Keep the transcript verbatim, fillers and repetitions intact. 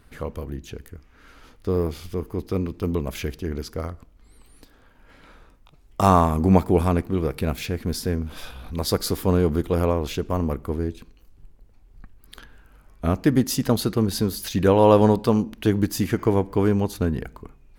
Michal Pavlíček. To, to, ten, ten byl na všech těch deskách. A Guma Kulhánek byl taky na všech, myslím. Na saxofony obvykle hrál Štěpán Markovič. A ty bicí, tam se to, myslím, střídalo, ale ono tam těch bicích jako Vapkovi moc není. Jako.